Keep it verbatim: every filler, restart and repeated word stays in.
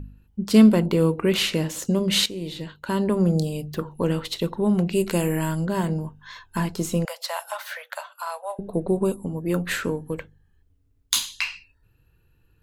Jemba Deogratius n'omushaija kandi omunyeeto orahukire kuba omugiiga rurangaanwa aha kizinga kya Africa ahabw'obukugu bwe omu by'obushuuburo.